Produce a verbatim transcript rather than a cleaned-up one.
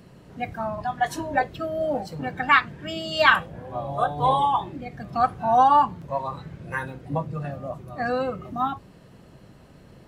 เด็กก็ต้องละชูละชูเด็กกระลังเกลียทดพองเด็กก็ทดพองก็งานมอบอยู่ให้เราเออมอบ